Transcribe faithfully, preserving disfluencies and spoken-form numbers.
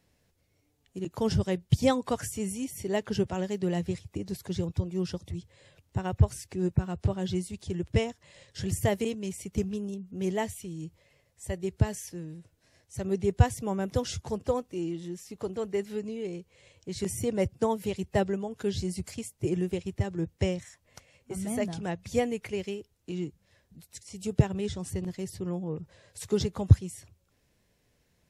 Et quand j'aurai bien encore saisi, c'est là que je parlerai de la vérité, de ce que j'ai entendu aujourd'hui. Par rapport, ce que, par rapport à Jésus qui est le Père, je le savais, mais c'était minime. Mais là, c'est, ça dépasse, ça me dépasse, mais en même temps, je suis contente et je suis contente d'être venue et, et je sais maintenant véritablement que Jésus-Christ est le véritable Père. Et Amen. C'est ça qui m'a bien éclairée. Et si Dieu permet, j'enseignerai selon euh, ce que j'ai compris.